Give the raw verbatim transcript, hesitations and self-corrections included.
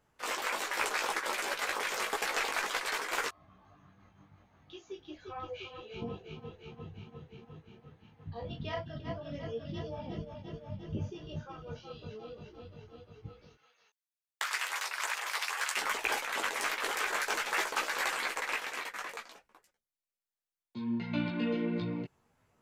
किसी की खामोशी अरे क्या कभी तुमने देखी है किसी की खामोशी यूं?